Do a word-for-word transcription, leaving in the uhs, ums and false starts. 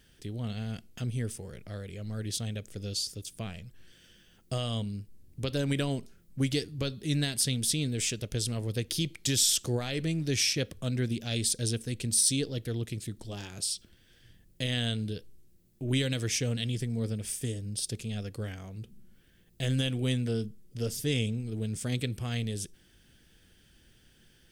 Do you want to? I'm here for it already. I'm already signed up for this. That's fine. Um, but then we don't, we get, but in that same scene, there's shit that pisses me off where they keep describing the ship under the ice as if they can see it like they're looking through glass. And we are never shown anything more than a fin sticking out of the ground. And then when the, the thing, when Frankenpine is